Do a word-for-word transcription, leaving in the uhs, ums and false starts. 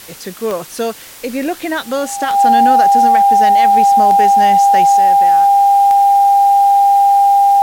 to growth. So if you're looking at those stats, and I know that doesn't represent every small business, they survey